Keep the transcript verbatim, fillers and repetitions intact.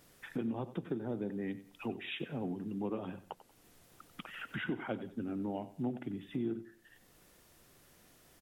لأنه هالطفل هذا اللي أو أو المراهق بشوف حاجة من النوع ممكن يصير